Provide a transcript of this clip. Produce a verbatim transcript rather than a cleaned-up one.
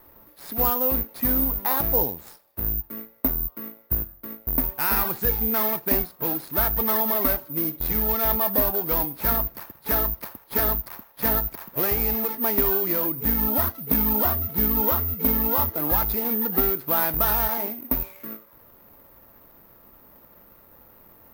swallowed two apples. I was sitting on a fence post, slapping on my left knee, chewing on my bubble gum, chomp, chomp, chomp, chomp, playing with my yo-yo, do-wop, do-wop, do-wop, do-wop, and watching the birds fly by.